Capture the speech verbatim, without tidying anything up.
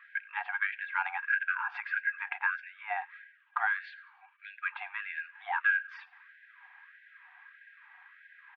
Net revision is running at about six hundred fifty thousand a year. Gross one point two million. Yeah. That's